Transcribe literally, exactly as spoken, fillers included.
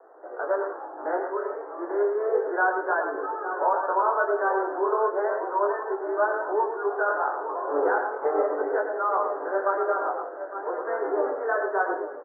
अगर मैनपुरी जिले के जिलाधिकारी और तमाम अधिकारी वो लोग हैं उन्होंने पिछली बार वोट लूटा था या नगर पालिका था उसमें यही जिलाधिकारी